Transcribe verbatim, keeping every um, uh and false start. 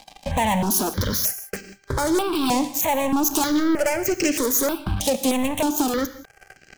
para nosotros. Hoy en día sabemos que hay un gran sacrificio que tienen que hacer los